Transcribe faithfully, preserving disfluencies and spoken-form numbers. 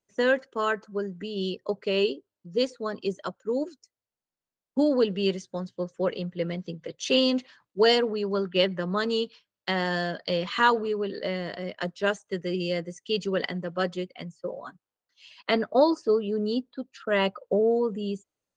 third part will be, okay, this one is approved. Who will be responsible for implementing the change? Where we will get the money? Uh, uh, how we will uh, adjust the uh, the schedule and the budget and so on. And also, you need to track all these